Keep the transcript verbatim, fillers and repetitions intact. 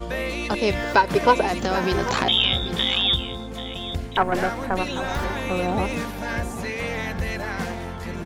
Okay, but because I've never been a type, I will never have a house for real.